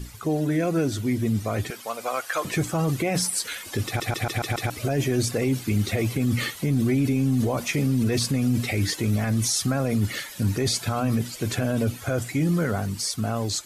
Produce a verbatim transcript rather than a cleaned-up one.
Like all the others, we've invited one of our Culture File guests to tap tap tap tap tap pleasures they've been taking in reading, watching, listening, tasting and smelling. And this time it's the turn of perfumer and smells